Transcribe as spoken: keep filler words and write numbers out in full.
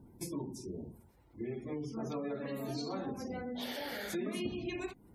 Інструкція. Ви як мені сказали, як вона називається? Це